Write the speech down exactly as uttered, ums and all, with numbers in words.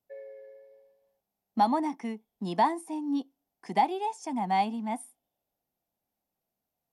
まもなくにばん線に下り列車が参ります。